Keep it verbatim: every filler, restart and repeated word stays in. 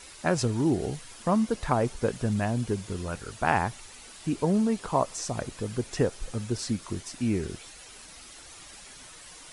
As a rule, from the type that demanded the letter back, he only caught sight of the tip of the secret's ears.